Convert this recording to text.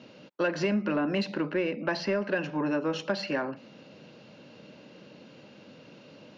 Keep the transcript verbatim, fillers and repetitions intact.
L'exemple més proper va ser el transbordador espacial.